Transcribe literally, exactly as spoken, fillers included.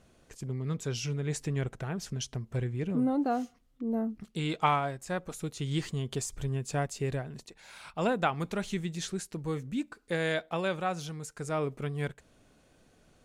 Я думаю, ну це ж журналісти New York Times, вони ж там перевірили. Ну, так. Да. І, а це, по суті, їхнє якесь сприйняття цієї реальності. Але, да, ми трохи відійшли з тобою в бік, е, але враз же ми сказали про New York